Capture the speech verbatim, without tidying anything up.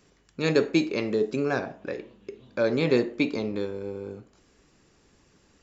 near the pig and the thing lah like uh near the pig and the